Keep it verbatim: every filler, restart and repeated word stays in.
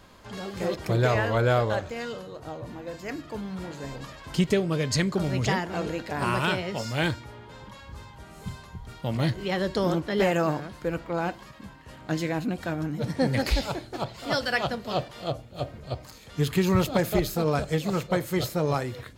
Del que ballava, té, ballava. té el, el magatzem com un museu. Qui té un magatzem com un museu? El Ricard. Ah, home. Home. Hi ha de tot. No, allà. Però, però, clar, els gegants no hi caben. Eh? I el drac tampoc. És que és un espai festa, és un espai festa laic.